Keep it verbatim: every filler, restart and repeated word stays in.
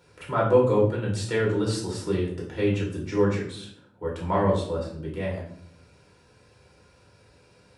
My book open and stared listlessly at the page of the Georgics where tomorrow's lesson began.